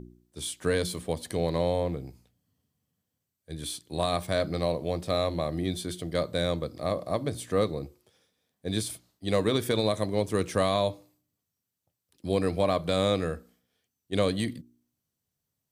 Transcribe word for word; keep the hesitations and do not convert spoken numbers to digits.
the stress of what's going on and and just life happening all at one time. My immune system got down, but I, I've been struggling and just, you know, really feeling like I'm going through a trial, wondering what I've done, or, you know, you